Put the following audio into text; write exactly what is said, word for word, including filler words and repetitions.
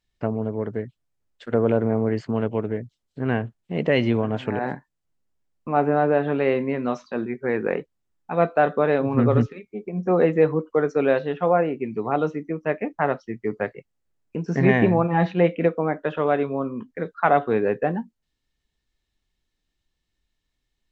তা মনে পড়বে, ছোটবেলার মেমোরিজ মনে পড়বে, তাই না? এটাই জীবন আসলে। হ্যাঁ, মাঝে মাঝে আসলে এই নিয়ে নস্টালজিক হয়ে যায়। আবার তারপরে মনে করো স্মৃতি কিন্তু এই যে হুট করে চলে আসে, সবারই কিন্তু ভালো স্মৃতিও থাকে, খারাপ স্মৃতিও থাকে। কিন্তু স্মৃতি হ্যাঁ, মনে আসলে কিরকম একটা সবারই মন কিরকম খারাপ হয়ে যায়, তাই না?